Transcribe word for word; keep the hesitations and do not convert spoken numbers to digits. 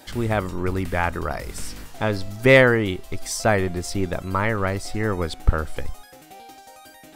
actually have really bad rice. I was very excited to see that my rice here was perfect.